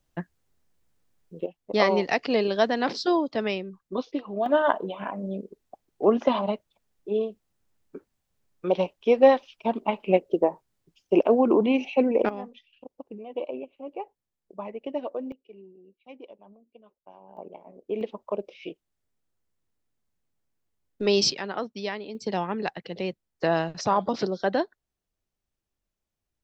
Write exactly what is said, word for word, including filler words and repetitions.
جاهزة يعني اه. الاكل الغدا نفسه تمام. بصي هو انا يعني قلت هركز ايه، مركزة في كام أكلة كده. بس الأول قولي لي الحلو لأن أنا اه. مش حاطة في دماغي أي حاجة، وبعد كده هقول لك الحادي أنا ممكن أبقى يعني إيه اللي فكرت فيه. ماشي، انا قصدي يعني انت لو عامله اكلات آه، مم. صعبه في الغدا،